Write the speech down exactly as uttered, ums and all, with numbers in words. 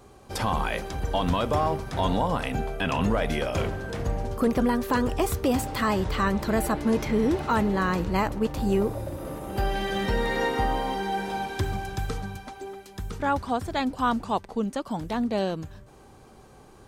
Thai on mobile, online and on radio คุณกำลังฟัง เอส บี เอส ไทยทางโทรศัพท์มือถือออนไลน์และวิทยุเราขอแสดงความขอบคุณเจ้าของดั้งเดิม